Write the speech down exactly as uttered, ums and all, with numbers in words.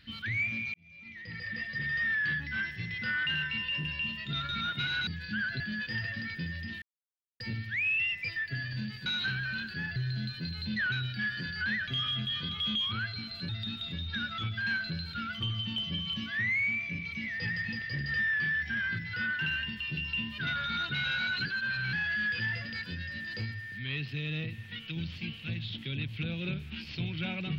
Mais elle est aussi fraîche que les fleurs de son jardin.